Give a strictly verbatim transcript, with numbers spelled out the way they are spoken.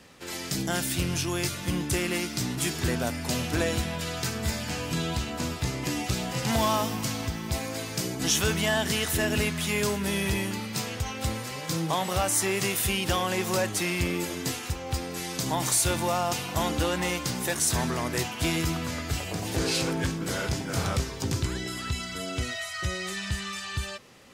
Un film joué, une télé, du playback complet. Moi, je veux bien rire, faire les pieds au mur, embrasser des filles dans les voitures, en recevoir, en donner, faire semblant d'être gay.